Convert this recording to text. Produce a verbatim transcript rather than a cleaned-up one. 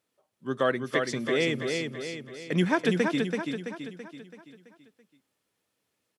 regarding, regarding fixing games. games. And you have to think, you have to think, you have to think,